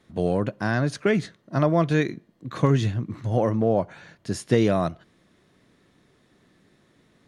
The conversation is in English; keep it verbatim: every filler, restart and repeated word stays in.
board, and it's great. And I want to encourage you more and more to stay on.